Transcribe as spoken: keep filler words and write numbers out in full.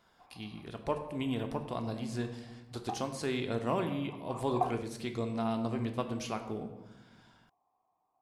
taki raport, mini raportu analizy dotyczącej roli obwodu krakowieckiego na nowym jedwabnym szlaku.